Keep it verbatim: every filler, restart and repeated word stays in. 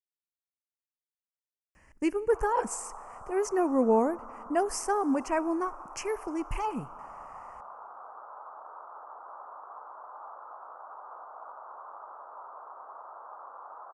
Leave him with us. There is no reward, no sum which I will not cheerfully pay.